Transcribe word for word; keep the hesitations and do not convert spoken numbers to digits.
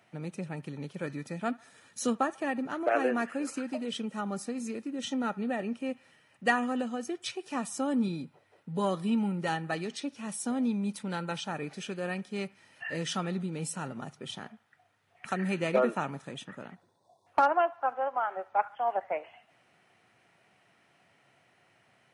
برنامه تهران کلینیک رادیو تهران صحبت کردیم، اما پیامک‌های زیادی داشتیم، تماس‌های زیادی داشتیم مبنی بر این که در حال حاضر چه کسانی باقی موندن و یا چه کسانی میتونن و شرایطشو دارن که شامل بیمه سلامت بشن. خانم حیدری بفرمایید، خواهش میکنم. سلام از خانم مهندس، وقت شما بخیر.